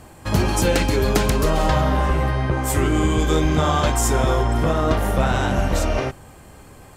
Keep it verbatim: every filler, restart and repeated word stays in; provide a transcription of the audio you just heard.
Take a ride through the night so perfect.